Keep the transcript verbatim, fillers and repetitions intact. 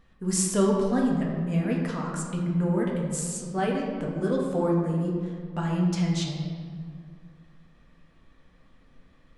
It was so plain that Mary Cox ignored and slighted the little Ford lady by intention.